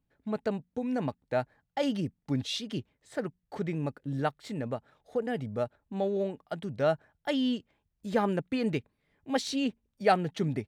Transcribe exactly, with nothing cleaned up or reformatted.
ꯃꯇꯝ ꯄꯨꯝꯅꯃꯛꯇ ꯑꯩꯒꯤ ꯄꯨꯟꯁꯤꯒꯤ ꯁꯔꯨꯛ ꯈꯨꯗꯤꯡꯃꯛ ꯂꯥꯛꯁꯤꯟꯅꯕ ꯍꯣꯠꯅꯔꯤꯕ ꯃꯑꯣꯡ ꯑꯗꯨꯗ ꯑꯩ ꯌꯥꯝꯅ ꯄꯦꯟꯗꯦ꯫ ꯃꯁꯤ ꯌꯥꯝꯅ ꯆꯨꯝꯗꯦ꯫